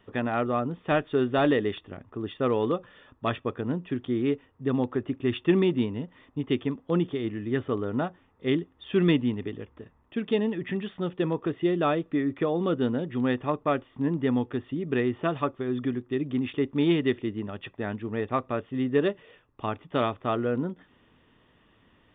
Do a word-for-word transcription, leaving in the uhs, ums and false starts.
Başbakan Erdoğan'ı sert sözlerle eleştiren Kılıçdaroğlu, Başbakanın Türkiye'yi demokratikleştirmediğini, nitekim on iki Eylül yasalarına el sürmediğini belirtti. Türkiye'nin üçüncü sınıf demokrasiye layık bir ülke olmadığını, Cumhuriyet Halk Partisi'nin demokrasiyi, bireysel hak ve özgürlükleri genişletmeyi hedeflediğini açıklayan Cumhuriyet Halk Partisi lideri, parti taraftarlarının